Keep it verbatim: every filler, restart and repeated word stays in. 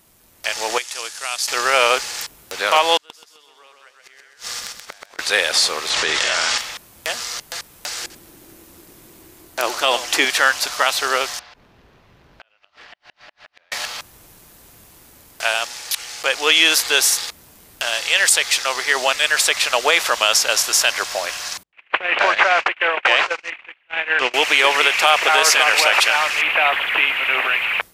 And we'll wait till we cross the road. Follow this little road right here. Backwards S, so to speak. Yeah. Yeah. Uh, we'll call them two turns across the road. I don't know. Um, but we'll use this uh, intersection over here, one intersection away from us, as the center point. ninety-four traffic, Aero four seven eight six niner. So we'll be over the top of this intersection. Eastbound speed maneuvering.